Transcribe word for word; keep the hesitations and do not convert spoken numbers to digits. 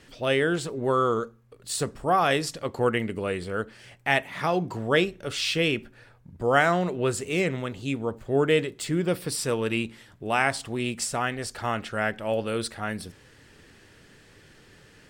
Players were surprised, according to Glazer, at how great a shape Brown was in when he reported to the facility last week, signed his contract, all those kinds of